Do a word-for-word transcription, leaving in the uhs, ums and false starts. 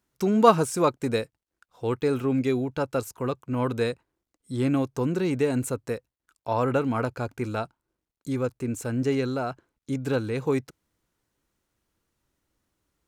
ತುಂಬಾ ಹಸ್ವಾಗ್ತಿದೆ. ಹೋಟೆಲ್ ರೂಮ್ಗೆ ಊಟ ತರ್ಸ್ಕೊಳಕ್ ನೋಡ್ದೆ, ಏನೋ ತೊಂದ್ರೆ ಇದೆ ಅನ್ಸತ್ತೆ. ಆರ್ಡರ್ ಮಾಡಕ್ಕಾಗ್ತಿಲ್ಲ. ಇವತ್ತಿನ್ ಸಂಜೆಯೆಲ್ಲ ಇದ್ರಲ್ಲೇ ಹೋಯ್ತು.